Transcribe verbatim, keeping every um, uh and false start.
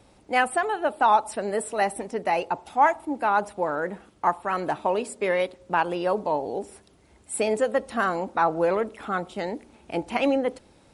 Now, some of the thoughts from this lesson today, apart from God's Word, are from The Holy Spirit by Leo Bowles, Sins of the Tongue by Willard Conscience, and Taming the